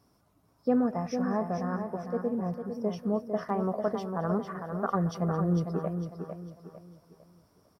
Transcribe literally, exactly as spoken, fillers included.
یه مادر شوهر دارم گفته بریم از دوستش مرغ بخریم و خودش برامون تخفیف آنچنانی میگیره.